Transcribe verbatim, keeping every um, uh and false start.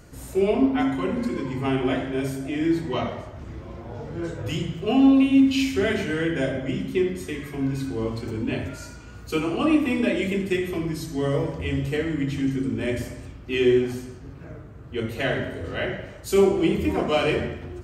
Formed according to the divine likeness is what? The only treasure that we can take from this world to the next. So the only thing that you can take from this world and carry with you to the next is your character, right? So when you think about it,